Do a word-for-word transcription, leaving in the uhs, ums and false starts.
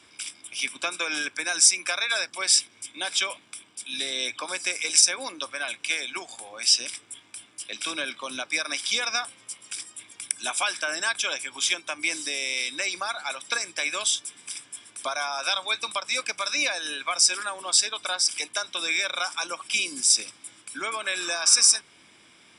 ejecutando el penal sin carrera. Después Nacho le comete el segundo penal. Qué lujo ese. El túnel con la pierna izquierda. La falta de Nacho, la ejecución también de Neymar a los treinta y dos para dar vuelta a un partido que perdía el Barcelona uno a cero tras el tanto de Guerra a los quince. Luego en el sesenta